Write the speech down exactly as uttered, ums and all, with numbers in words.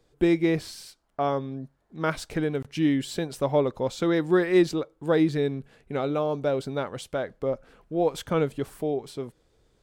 biggest um, mass killing of Jews since the Holocaust. So it re- is raising, you know, alarm bells in that respect. But what's kind of your thoughts of